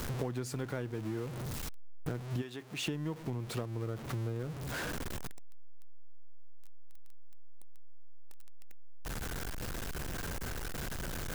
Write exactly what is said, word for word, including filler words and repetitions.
hocasını kaybediyor. Ya diyecek bir şeyim yok bunun travmalar hakkında ya.